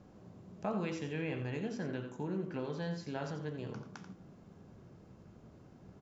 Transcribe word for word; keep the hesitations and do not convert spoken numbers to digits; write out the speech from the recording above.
Parkway Surgery and Medical Centre Cooling Close and Silas Avenue